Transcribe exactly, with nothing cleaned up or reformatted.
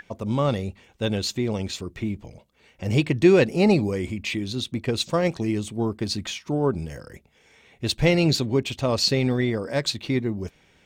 about the money than his feelings for people. And he could do it any way he chooses because, frankly, his work is extraordinary. His paintings of Wichita scenery are executed with